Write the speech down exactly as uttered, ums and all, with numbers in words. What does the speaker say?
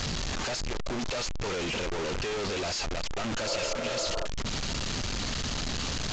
casi ocultas por el revoloteo de las alas blancas y azules.